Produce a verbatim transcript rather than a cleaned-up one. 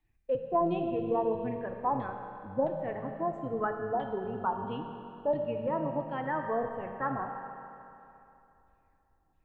एकट्याने गिर्यारोहण करताना जर चढाच्या सुरुवातीला दोरी बांधली तर गिर्यारोहकाला वर चढताना